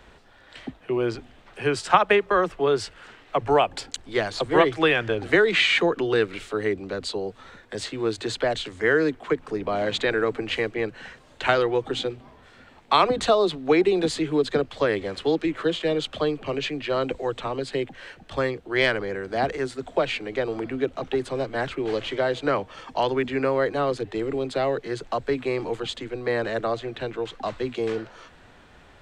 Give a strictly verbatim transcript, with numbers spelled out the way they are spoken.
who was his top eight berth was abrupt. Yes, abruptly very, ended. Very short-lived for Hayden Bedsole, as he was dispatched very quickly by our Standard Open champion, Tyler Wilkerson. Omnitel is waiting to see who it's going to play against. Will it be Chris Janis playing Punishing Jund or Thomas Hake playing Reanimator? That is the question. Again, when we do get updates on that match, we will let you guys know. All that we do know right now is that David Winsauer is up a game over Stephen Mann. Ad Nauseam Tendrils up a game